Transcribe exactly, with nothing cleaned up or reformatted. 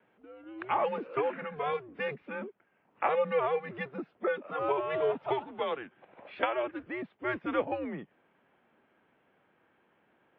I was talking about Dixon. I don't know how we get to Spencer, but we gonna talk about it. Shout out to D. Spencer, the homie.